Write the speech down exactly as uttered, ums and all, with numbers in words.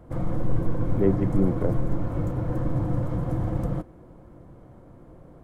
Леди Бинка.